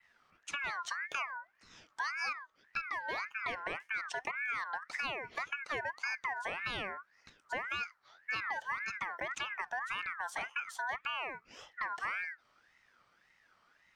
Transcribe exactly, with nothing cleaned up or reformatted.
Chú mình chẳng đâu. Tuy nhiên, anh đừng biết ai bán ra cho tất cả nó theo và nó theo bất kỳ tôn giáo nào. Vì vậy, anh đừng thấy anh đừng biết chắc là tôn giáo nào mà sẽ hạ xuống đâu. Đồng thời,